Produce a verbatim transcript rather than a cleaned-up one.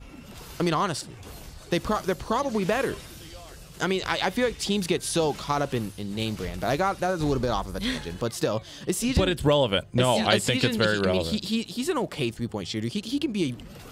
I mean, honestly, they pro they're probably better. I mean, I, I feel like teams get so caught up in, in name brand, but I got that is a little bit off of a tangent, but still. But it's relevant. No, I think it's very relevant. I mean, he, he, he's an okay three-point shooter. He, he can be